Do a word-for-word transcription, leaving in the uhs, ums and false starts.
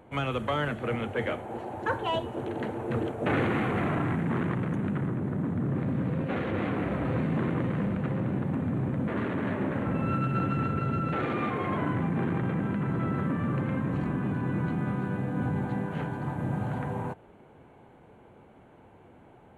Come out of the barn and put him in the pickup. Okay.